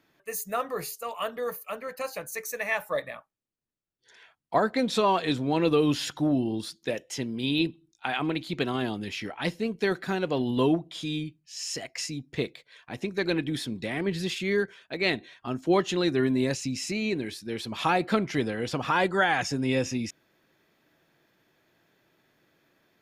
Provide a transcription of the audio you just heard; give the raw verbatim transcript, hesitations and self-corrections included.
This number is still under, under a touchdown, six and a half right now. Arkansas is one of those schools that, to me, I, I'm going to keep an eye on this year. I think they're kind of a low-key, sexy pick. I think they're going to do some damage this year. Again, unfortunately, they're in the S E C, and there's there's some high country there. There's some high grass in the S E C.